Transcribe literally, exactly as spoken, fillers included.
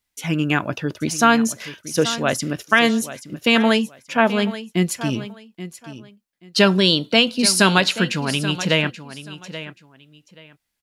hanging out with her three sons, socializing with friends, family, traveling, and skiing. Jolene, thank you so much for joining me today.